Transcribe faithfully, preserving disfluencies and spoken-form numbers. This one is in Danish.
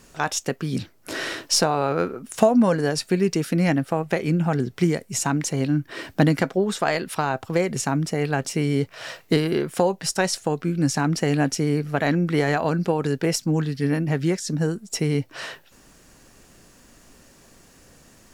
ret stabil. Så formålet er selvfølgelig definerende for, hvad indholdet bliver i samtalen. Men den kan bruges for alt fra private samtaler til øh, for, stressforebyggende samtaler, til hvordan bliver jeg onboardet bedst muligt i den her virksomhed, til